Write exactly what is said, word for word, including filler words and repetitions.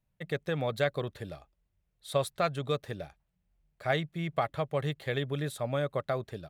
କେତେ ମଜା କରୁଥିଲ, ଶସ୍ତା ଯୁଗ ଥିଲା, ଖାଇପିଇ ପାଠପଢ଼ି ଖେଳିବୁଲି ସମୟ କଟାଉଥିଲ।